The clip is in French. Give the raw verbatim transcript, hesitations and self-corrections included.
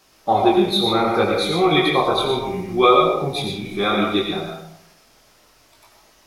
En dépit de son interdiction, l'exportation du bois continue vers le Vietnam.